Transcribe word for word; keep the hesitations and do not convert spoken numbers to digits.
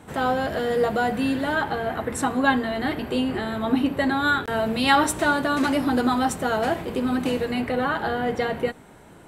තව ලබා දීලා අපිට සමුගන්න වෙන. ඉතින් මම හිතනවා මේ අවස්ථාව තමයි මගේ හොඳම අවස්ථාව. ඉතින් මම තීරණය කළා ජාතිය